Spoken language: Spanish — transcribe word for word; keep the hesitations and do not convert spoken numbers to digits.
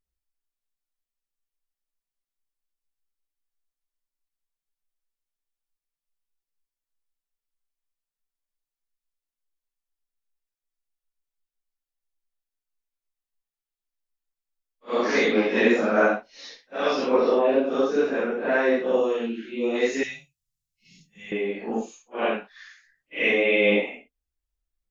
Ok, me interesa, ¿verdad? Estamos en Puerto Madero, entonces se retrae todo el río ese. Eh, uf, bueno, eh,